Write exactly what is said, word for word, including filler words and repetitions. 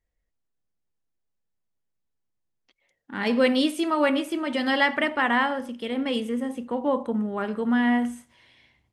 Ay, buenísimo, buenísimo. Yo no la he preparado. Si quieres me dices así como, como algo más.